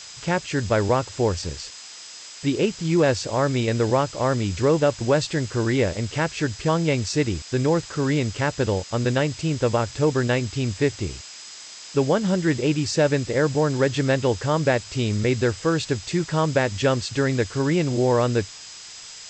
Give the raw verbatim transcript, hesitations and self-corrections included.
captured by R O K forces. The eighth U S Army and the R O K Army drove up western Korea and captured Pyongyang City, the North Korean capital, on the nineteenth of October nineteen fifty. The one hundred eighty-seventh Airborne Regimental Combat Team made their first of two combat jumps during the Korean War on the